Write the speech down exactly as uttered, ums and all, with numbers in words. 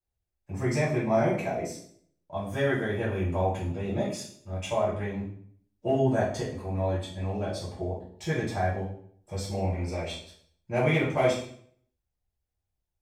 And for example, in my own case, I'm very, very heavily involved in B M X, and I try to bring all that technical knowledge and all that support to the table for small organisations. Now, we get approached